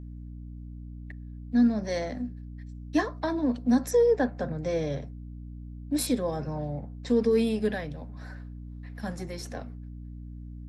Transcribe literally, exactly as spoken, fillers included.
なので、いや、あの、夏だったので、むしろあの、ちょうどいいぐらいの感じでした。